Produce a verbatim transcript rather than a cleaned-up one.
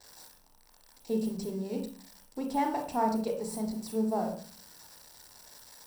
He continued, "We can but try to get the sentence revoked."